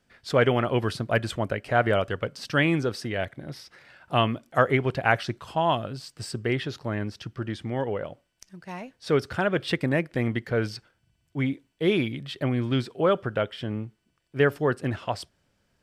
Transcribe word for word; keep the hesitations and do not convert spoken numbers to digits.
So I don't want to oversimplify. I just want that caveat out there. But strains of C. acnes um, are able to actually cause the sebaceous glands to produce more oil. Okay. So it's kind of a chicken egg thing because we age and we lose oil production. Therefore, it's inhospitable.